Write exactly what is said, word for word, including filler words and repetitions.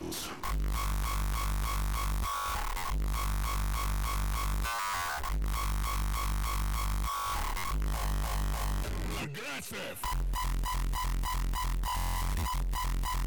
Aggressive.